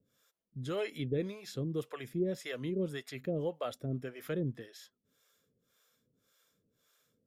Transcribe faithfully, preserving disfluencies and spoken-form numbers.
Joy y Denny son dos policías y amigos de Chicago bastante diferentes.